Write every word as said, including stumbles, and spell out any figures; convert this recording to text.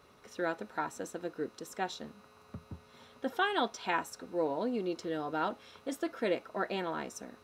throughout the process of a group discussion. The final task role you need to know about is the critic or analyzer.